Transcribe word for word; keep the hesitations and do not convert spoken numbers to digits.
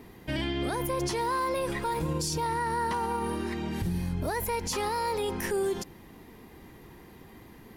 我在这里幻想，我在这里哭。